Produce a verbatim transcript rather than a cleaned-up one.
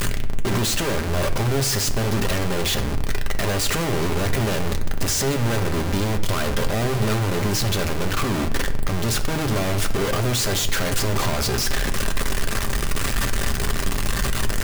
It restored my almost suspended animation, and I strongly recommend the same remedy being applied to all young ladies and gentlemen who, from disappointed love or other such trifling causes,